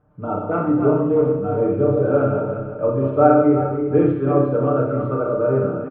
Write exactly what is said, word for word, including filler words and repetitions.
na tarde de ontem, na região serrana. É o destaque deste final de semana aqui no estado da Catarina.